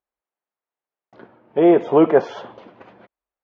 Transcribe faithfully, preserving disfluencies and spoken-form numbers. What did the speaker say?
Hey, it's Lucas.